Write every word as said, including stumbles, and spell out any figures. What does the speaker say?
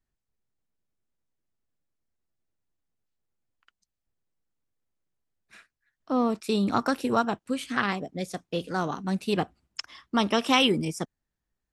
เออจริงอ้อก็คิดว่าแบบผู้ชายแบบในสเปคเราอะบางทีแบบมันก็แค่อยู่ในสเปค